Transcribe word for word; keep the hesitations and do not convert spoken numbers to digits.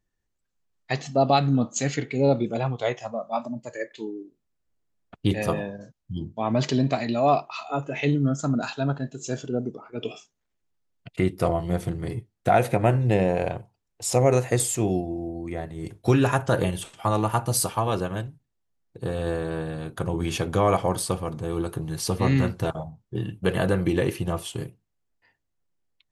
حتة بقى بعد ما تسافر كده بيبقى لها متعتها بقى بعد ما انت تعبت و... اكيد طبعا. آه... مم. وعملت اللي انت اللي هو حققت حلم مثلا من احلامك ان انت تسافر، ده بيبقى حاجة تحفة. اكيد طبعا مية في المية. انت عارف كمان آه، السفر ده تحسه يعني كل حتى يعني سبحان الله حتى الصحابة زمان آه، كانوا بيشجعوا على حوار السفر ده، يقول لك ان السفر ده امم انت البني ادم بيلاقي فيه نفسه يعني.